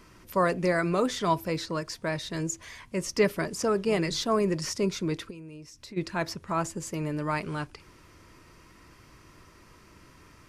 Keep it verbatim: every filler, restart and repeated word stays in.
For their emotional facial expressions, it's different. So again, it's showing the distinction between these two types of processing in the right and left.